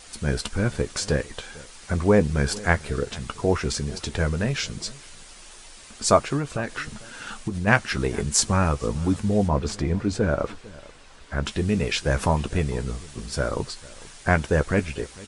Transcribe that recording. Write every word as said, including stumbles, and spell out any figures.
its most perfect state, and when most accurate and cautious in its determinations, such a reflection would naturally inspire them with more modesty and reserve, and diminish their fond opinion of themselves and their prejudice.